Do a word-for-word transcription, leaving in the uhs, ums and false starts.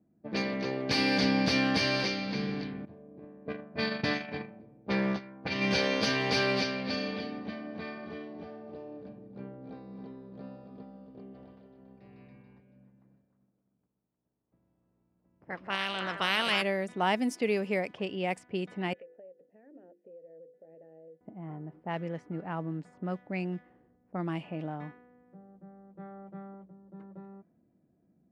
Profiling the Violators, live in studio here at K E X P tonight. They play at the Paramount Theater with Bright Eyes and the fabulous new album Smoke Ring for My Halo.